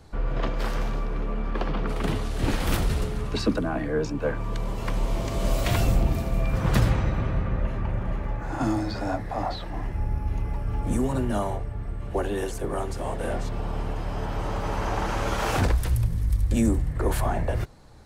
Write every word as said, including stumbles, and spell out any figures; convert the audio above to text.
There's something out here, isn't there? How is that possible? You want to know what it is that runs all this? You go find it.